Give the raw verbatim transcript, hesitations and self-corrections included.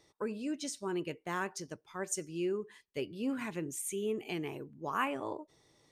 or you just want to get back to the parts of you that you haven't seen in a while,